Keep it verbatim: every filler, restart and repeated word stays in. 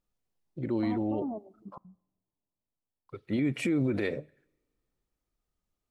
いろいあ、そろ、うなんだ。こうやって YouTube で